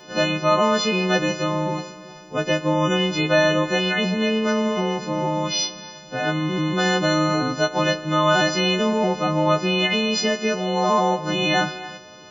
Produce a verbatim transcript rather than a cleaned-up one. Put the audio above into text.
كالفراش المبثوث وتكون الجبال كالعهن المنفوش فأما من ثقلت موازينه فهو في عيشة راضية